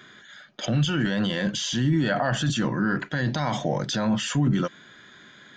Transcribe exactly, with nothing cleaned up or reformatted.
同治元年十一月二十九日被大火将疏于了。